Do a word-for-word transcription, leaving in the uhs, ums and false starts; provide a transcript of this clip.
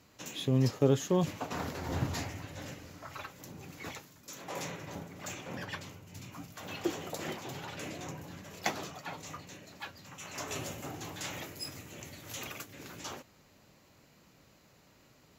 Все у них хорошо.